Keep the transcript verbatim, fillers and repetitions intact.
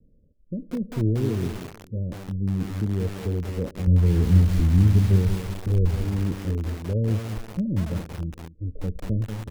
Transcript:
Not necessarily that the video footage will either make it usable or be a large time investment in post-production.